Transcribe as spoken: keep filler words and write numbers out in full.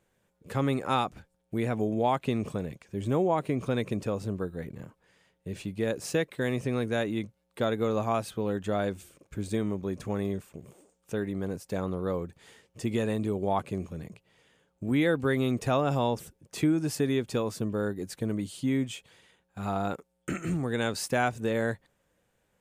Coming up, we have a walk-in clinic. There's no walk-in clinic in Tillsonburg right now. If you get sick or anything like that, you got to go to the hospital or drive presumably twenty or thirty minutes down the road to get into a walk-in clinic. We are bringing telehealth to the city of Tillsonburg. It's going to be huge. Uh, we're going to have staff there